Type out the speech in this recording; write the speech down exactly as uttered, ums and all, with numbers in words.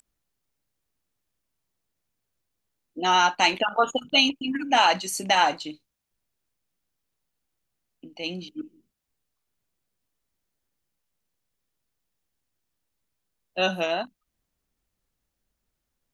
Ah, tá. Então você tem sim cidade, cidade. Entendi. Aham.